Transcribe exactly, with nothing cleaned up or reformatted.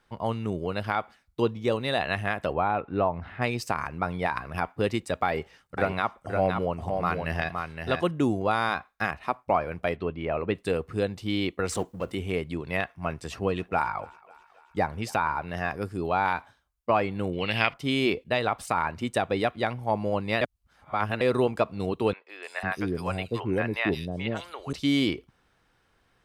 เอาหนูนะครับตัวเดียวนี่แหละนะฮะแต่ว่าลองให้สารบางอย่างนะครับเพื่อที่จะไประงับฮอร์โมนของมันนะฮะแล้วก็ดูว่าอ่ะถ้าปล่อยมันไปตัวเดียวแล้วไปเจอเพื่อนที่ประสบอุบัติเหตุอยู่เนี่ยมันจะช่วยหรือเปล่าอย่างที่สามนะฮะก็คือว่าปล่อยหนูนะครับที่ได้รับสารที่จะไปยับยั้งฮอร์โมนเนี้ยปาให้รวมกับหนูตัวอื่นนะฮะก็คือว่าในกลุ่มนั้นเนี่ยมีทั้งหนูที่